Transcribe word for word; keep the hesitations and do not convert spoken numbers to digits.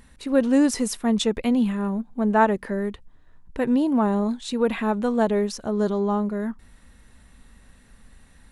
She would lose his friendship anyhow when that occurred, but meanwhile she would have the letters a little longer.